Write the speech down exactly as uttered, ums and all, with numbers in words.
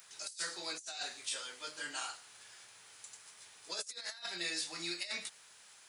a circle inside of each other, but they're not. What's going to happen is when you empty